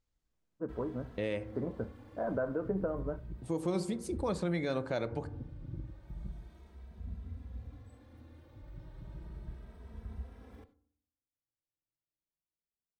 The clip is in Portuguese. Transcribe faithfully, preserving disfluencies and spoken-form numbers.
Depois, né? É. trinta? É, deu trinta anos, né? Foi, foi uns vinte e cinco anos, se não me engano, cara. Por...